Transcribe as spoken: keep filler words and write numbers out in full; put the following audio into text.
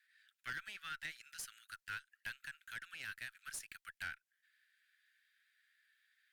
பழமைவாத இந்து சமூகத்தால் டங்கன் கடுமையாக விமர்சிக்கப்பட்டார்.